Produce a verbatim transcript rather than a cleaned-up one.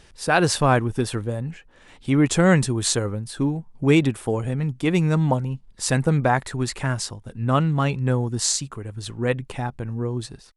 Satisfied with this revenge, he returned to his servants, who waited for him, and giving them money, sent them back to his castle, that none might know the secret of his red cap and roses.